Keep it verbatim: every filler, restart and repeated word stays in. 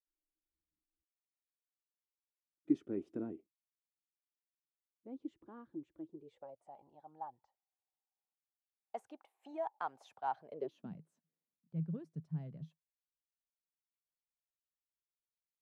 Gespräch drei. Welche Sprachen sprechen die Schweizer in ihrem Land? Es gibt vier Amtssprachen in der Schweiz. Der größte Teil der Schweiz